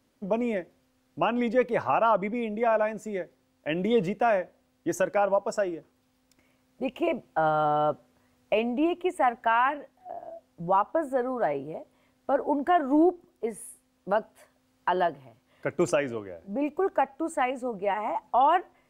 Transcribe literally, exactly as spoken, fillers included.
बनी है। मान लीजिए कि हारा अभी भी इंडिया अलायंस ही है, एनडीए जीता है, ये सरकार वापस आई है। देखिए, एनडीए की सरकार वापस जरूर आई है, पर उनका रूप इस वक्त अलग है, कट्टू साइज हो गया है, बिल्कुल कट्टू साइज हो गया है। और